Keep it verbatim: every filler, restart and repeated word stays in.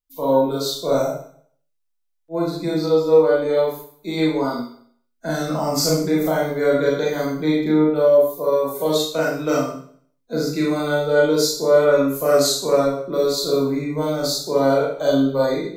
from the square, which gives us the value of A one. And on simplifying, we are getting amplitude of uh, first pendulum is given as L square alpha square plus uh, V one square L by